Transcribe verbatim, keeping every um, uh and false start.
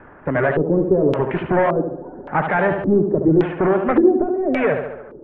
Então melhor que eu conte ela, porque explode. A cara é cinza, cabelo escroto, mas não tá nem aí.